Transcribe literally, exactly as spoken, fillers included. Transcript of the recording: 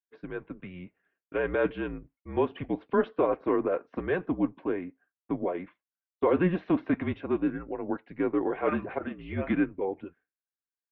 Samantha Bee. And I imagine most people's first thoughts are that Samantha would play the wife. So are they just so sick of each other they didn't want to work together, or how did how did you get involved in?